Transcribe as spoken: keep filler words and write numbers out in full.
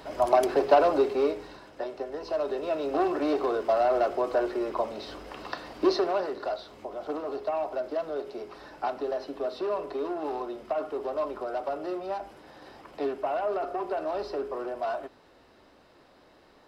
Nos manifestaron de que la Intendencia no tenía ningún riesgo de pagar la cuota del fideicomiso. Y ese no es el caso, porque nosotros lo que estábamos planteando es que ante la situación que hubo de impacto económico de la pandemia, el pagar la cuota no es el problema.